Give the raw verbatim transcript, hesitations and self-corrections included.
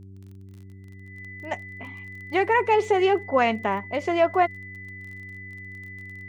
No, yo creo que él se dio cuenta. Él se dio cuenta